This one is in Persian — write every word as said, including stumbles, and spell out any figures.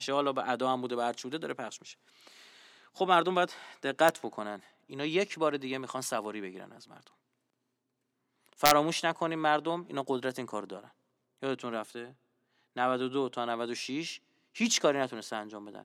حالا به ادا هم بوده بعد شده داره پخش میشه. خب مردم باید دقت بکنن، اینا یک بار دیگه میخوان سواری بگیرن از مردم. فراموش نکنیم مردم اینا قدرت این کارو دارن. یادتون رفته نود و دو تا نود و شش هیچ کاری نتونسته انجام بدن.